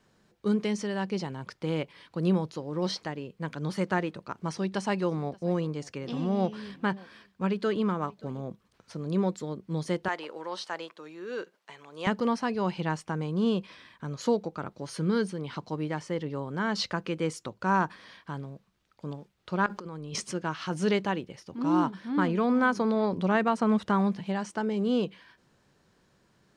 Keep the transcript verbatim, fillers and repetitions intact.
運転するだけじゃなくてこう荷物を下ろしたりなんか乗せたりとか、まあ、そういった作業も多いんですけれども、えーまあ、割と今はこのその荷物を乗せたり下ろしたりというあの荷役の作業を減らすためにあの倉庫からこうスムーズに運び出せるような仕掛けですとか、あのこのトラックの荷室が外れたりですとか、うんうんまあ、いろんなそのドライバーさんの負担を減らすために